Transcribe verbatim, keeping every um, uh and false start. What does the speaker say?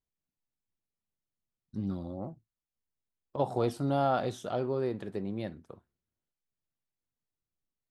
No. Ojo, es una, es algo de entretenimiento.